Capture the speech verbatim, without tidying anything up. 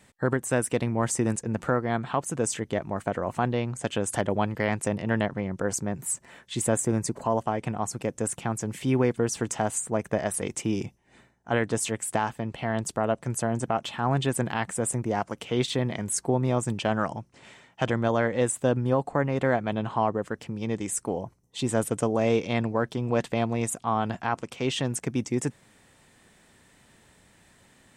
Herbert says getting more students in the program helps the district get more federal funding, such as Title one grants and internet reimbursements. She says students who qualify can also get discounts and fee waivers for tests like the S A T. Other district staff and parents brought up concerns about challenges in accessing the application and school meals in general. Heather Miller is the meal coordinator at Mendenhall River Community School. She says the delay in working with families on applications could be due to